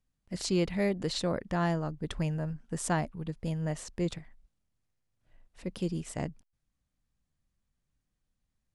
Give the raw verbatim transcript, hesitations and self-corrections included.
If she had heard the short dialogue between them, the sight would have been less bitter. For Kitty said,